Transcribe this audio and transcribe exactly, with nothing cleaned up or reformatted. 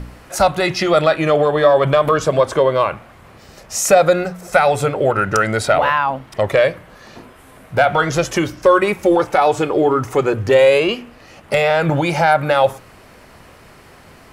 Let's update you and let you know where we are with numbers and what's going on. seven thousand ordered during this hour. Wow. Okay? That brings us to thirty-four thousand ordered for the day, and we have now